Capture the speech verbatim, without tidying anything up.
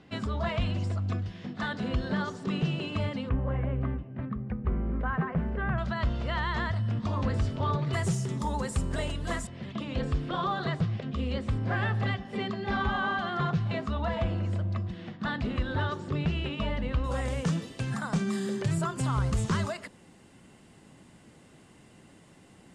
his ways, and he loves me anyway. But I serve a God who is faultless, who is blameless. He is flawless, he is perfect in all of his ways, and he loves me anyway. Huh. Sometimes I wake